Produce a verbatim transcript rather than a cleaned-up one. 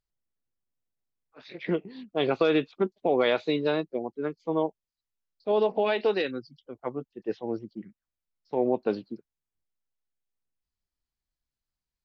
なんかそれで作った方が安いんじゃねって思って、なんかその、ちょうどホワイトデーの時期と被ってて、その時期が。そう思った時期が。